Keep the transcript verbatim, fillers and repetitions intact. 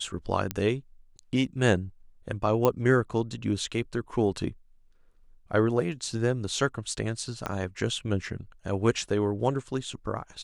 replied they. "Eat men, and by what miracle did you escape their cruelty?" I related to them the circumstances I have just mentioned, at which they were wonderfully surprised.